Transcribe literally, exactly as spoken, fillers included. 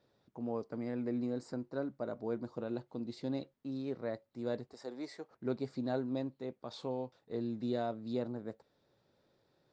como también el del nivel central para poder mejorar las condiciones y reactivar este servicio, lo que finalmente pasó el día viernes de esta